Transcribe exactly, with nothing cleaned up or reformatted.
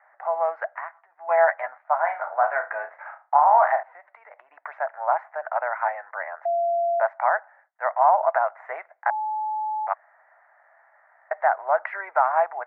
polos, activewear, and fine leather goods, all at fifty to eighty percent less than other high-end brands. Best part? They're all about safe... Get that luxury vibe with